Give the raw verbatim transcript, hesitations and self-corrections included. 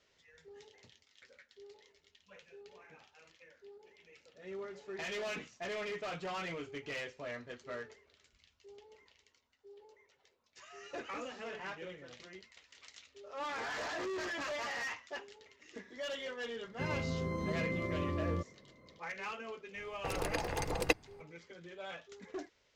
Any words for you? Anyone, anyone who thought Johnny was the gayest player in Pittsburgh? How the hell is it happening for three? Oh, you gotta get ready to mash. I gotta keep you on your toes. I now know what the new, uh... I'm just gonna do that.